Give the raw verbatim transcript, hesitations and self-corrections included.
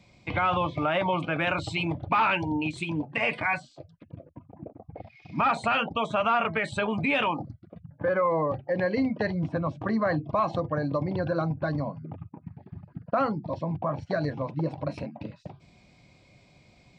Pecados la hemos de ver sin pan y sin tejas. Más altos adarves se hundieron. Pero en el ínterin se nos priva el paso por el dominio del Antañón. Tanto son parciales los días presentes.